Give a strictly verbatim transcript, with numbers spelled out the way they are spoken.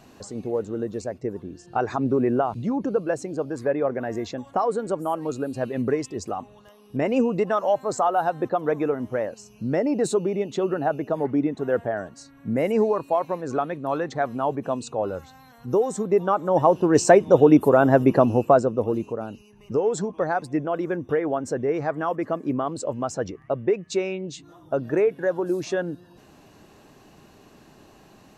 towards religious activities. Alhamdulillah, due to the blessings of this very organization, thousands of non-Muslims have embraced Islam. Many who did not offer salah have become regular in prayers. Many disobedient children have become obedient to their parents. Many who were far from Islamic knowledge have now become scholars. Those who did not know how to recite the Holy Quran have become hufaz of the Holy Quran. Those who perhaps did not even pray once a day have now become imams of masajid. A big change, a great revolution,